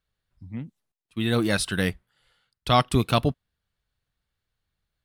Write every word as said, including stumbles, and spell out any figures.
Mm-hmm. Tweeted out yesterday. Talked to a couple